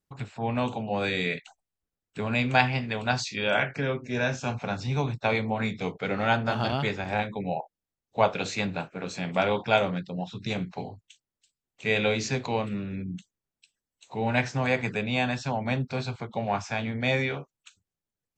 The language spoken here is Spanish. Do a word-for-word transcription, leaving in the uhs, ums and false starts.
que fue uno como de, de una imagen de una ciudad, creo que era de San Francisco, que está bien bonito, pero no eran tantas Ajá. piezas, eran como cuatrocientas, pero sin embargo, claro, me tomó su tiempo, que lo hice con, con una exnovia que tenía en ese momento, eso fue como hace año y medio,